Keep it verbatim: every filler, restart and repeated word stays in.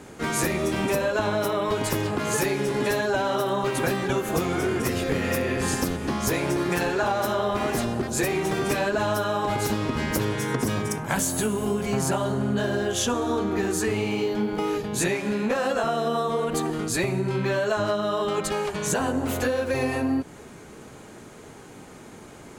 Singe laut, singe laut, wenn du fröhlich bist. Singe laut, singe laut. Hast du die Sonne schon gesehen? Singe laut, singe laut, sanfte Wind.